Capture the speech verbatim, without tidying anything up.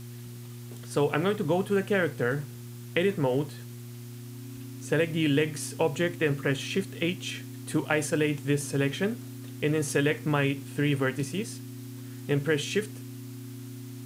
So I'm going to go to the character, edit mode, select the legs object and press Shift H to isolate this selection, and then select my three vertices and press Shift